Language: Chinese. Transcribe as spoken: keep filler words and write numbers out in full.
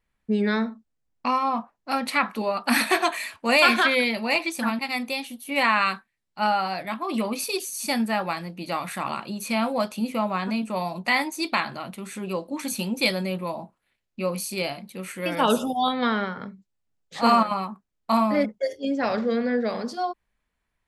你呢？哦，呃，差不多。我也是我也是喜欢看看电视剧啊，呃，然后游戏现在玩的比较少了。以前我挺喜欢玩那种单机版的，就是有故事情节的那种游戏，就是轻小说嘛，是吗？嗯类似嗯轻小说那种，就。